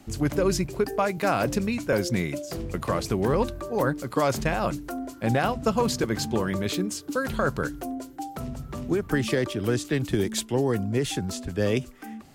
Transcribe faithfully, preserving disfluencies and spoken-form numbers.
with those equipped by God to meet those needs, across the world or across town. And now, the host of Exploring Missions, Bert Harper. We appreciate you listening to Exploring Missions today.